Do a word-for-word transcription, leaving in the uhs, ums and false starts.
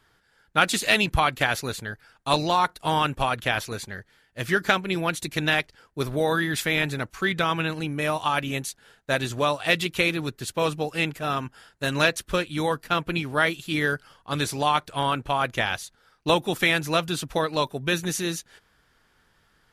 Not just any podcast listener, a Locked On podcast listener. If your company wants to connect with Warriors fans and a predominantly male audience that is well educated with disposable income, then let's put your company right here on this Locked On podcast. Local fans love to support local businesses.